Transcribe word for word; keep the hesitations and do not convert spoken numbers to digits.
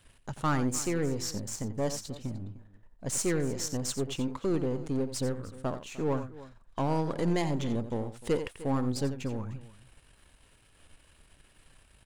A fine seriousness invested him, a seriousness which included, the observer felt sure, all imaginable fit forms of joy.